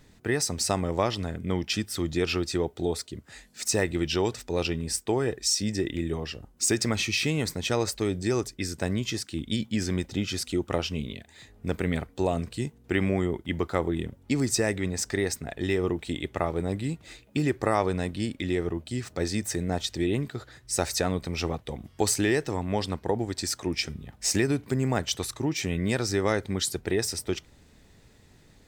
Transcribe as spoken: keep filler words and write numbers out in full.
Прессом самое важное – научиться удерживать его плоским, втягивать живот в положении стоя, сидя и лежа. С этим ощущением сначала стоит делать изотонические и изометрические упражнения, например, планки, прямую и боковые, и вытягивание скрестно левой руки и правой ноги, или правой ноги и левой руки в позиции на четвереньках со втянутым животом. После этого можно пробовать и скручивание. Следует понимать, что скручивание не развивает мышцы пресса с точки